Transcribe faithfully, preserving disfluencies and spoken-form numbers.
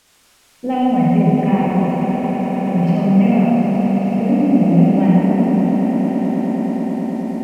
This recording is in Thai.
เราเหมือนอยู่กลางฝูงชนที่แบบฮึ่มหมูมัน